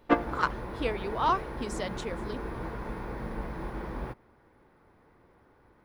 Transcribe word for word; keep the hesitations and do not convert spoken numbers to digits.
"Ah, here you are," he said cheerfully.